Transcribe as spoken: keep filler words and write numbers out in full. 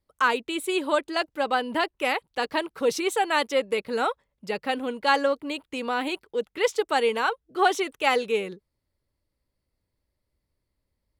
I T C होटलक प्रबंधककेँ तखन खुशीसँ नाचैत देखलहुँ जखन हुनका लोकनिक तिमाहीक उत्कृष्ट परिणाम घोषित कयल गेल।